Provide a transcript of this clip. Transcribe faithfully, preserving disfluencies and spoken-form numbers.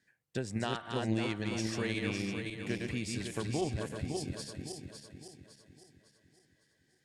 does not believe in trading good pieces for bullpen pieces.